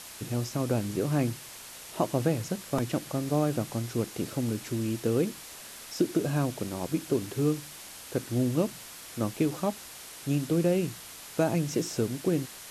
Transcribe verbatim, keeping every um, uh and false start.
Theo sau đoàn diễu hành, họ có vẻ rất coi trọng con voi và con chuột thì không được chú ý tới. Sự tự hào của nó bị tổn thương. Thật ngu ngốc, nó kêu khóc. Nhìn tôi đây, và anh sẽ sớm quên